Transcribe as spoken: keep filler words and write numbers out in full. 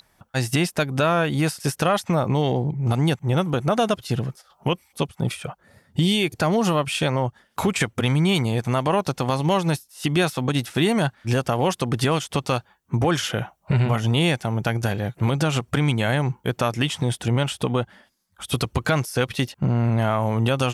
А здесь тогда, если страшно, ну, нет, не надо бояться, надо адаптироваться. Вот, собственно, и все. И к тому же вообще, ну, куча применений. Это, наоборот, это возможность себе освободить время для того, чтобы делать что-то большее, угу. важнее там и так далее. Мы даже применяем. Это отличный инструмент, чтобы что-то поконцептить. У меня даже